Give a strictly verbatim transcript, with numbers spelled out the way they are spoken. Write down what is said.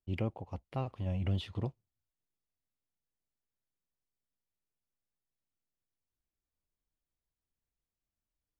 이럴 것 같다? 그냥 이런 식으로?